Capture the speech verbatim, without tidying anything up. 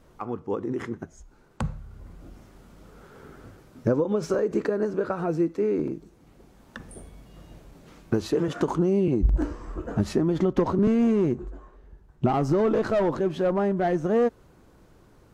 עמוד פה, אני נכנס. יבוא משאית, תיכנס בך חזיתית. לשם יש תוכנית, השם יש לו תוכנית. לעזור לך רוכב שמיים בעזרך.